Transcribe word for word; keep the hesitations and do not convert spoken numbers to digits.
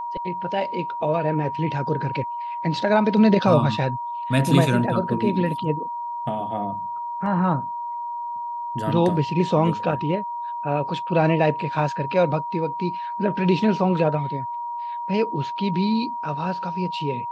एक पता है, एक और है मैथिली ठाकुर करके, इंस्टाग्राम पे तुमने देखा होगा हाँ, शायद। वो मैथिली मैथिली शरण ठाकुर ठाकुर करके भी एक है। लड़की है जो, हाँ हाँ, हाँ हाँ, जो जानता हूँ, बेसिकली सॉन्ग्स देखा है। गाती है, अ, कुछ पुराने टाइप के खास करके, और भक्ति भक्ति मतलब ट्रेडिशनल सॉन्ग ज्यादा होते हैं। भाई उसकी भी आवाज काफी अच्छी है।